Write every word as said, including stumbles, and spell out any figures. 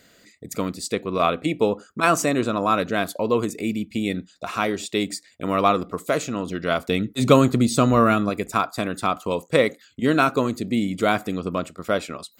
it's going to stick with a lot of people. Miles Sanders in a lot of drafts, although his A D P in the higher stakes and where a lot of the professionals are drafting is going to be somewhere around like a top ten or top twelve pick, you're not going to be drafting with a bunch of professionals.